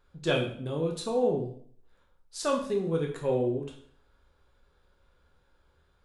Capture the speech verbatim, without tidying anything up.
Don't know at all. Something with a cold.